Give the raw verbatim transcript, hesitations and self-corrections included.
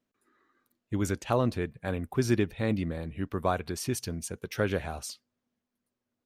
He was a talented and inquisitive handyman who provided assistance at the treasure house.